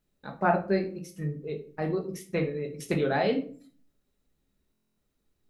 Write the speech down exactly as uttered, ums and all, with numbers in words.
aparte, exten- eh, algo exter- exterior a él,